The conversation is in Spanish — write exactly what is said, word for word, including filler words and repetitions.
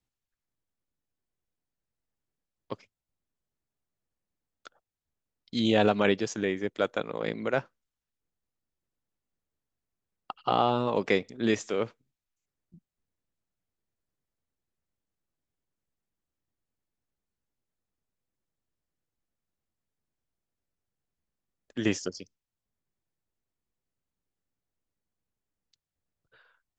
Ok. Y al amarillo se le dice plátano hembra. Ah, ok, listo. Listo, sí.